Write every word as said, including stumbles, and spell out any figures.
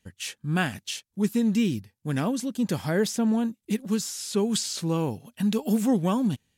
match with Indeed. When I was looking to hire someone, it was so slow and overwhelming.